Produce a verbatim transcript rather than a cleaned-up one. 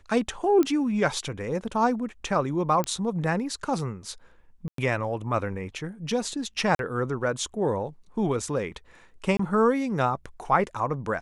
"I told you yesterday that I would tell you about some of Danny's cousins," began Old Mother Nature, just as Chatterer the Red Squirrel, who was late, came hurrying up quite out of breath.